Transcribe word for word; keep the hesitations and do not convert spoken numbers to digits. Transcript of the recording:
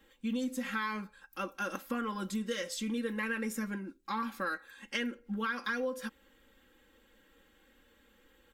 You need to have a, a funnel and do this. You need a nine ninety-seven offer. And while I will tell